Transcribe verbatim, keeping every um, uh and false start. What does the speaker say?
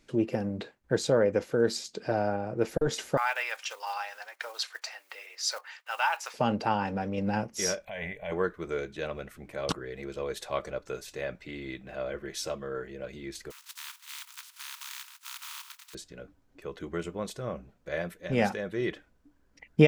weekend, or sorry, the first uh, the first Friday of July, and then it goes for ten days. So now that's a fun time. I mean, that's yeah. I, I worked with a gentleman from Calgary, and he was always talking up the Stampede and how every summer, you know, he used to go just you know kill two birds with one stone, bam, and yeah. Stampede. Yeah,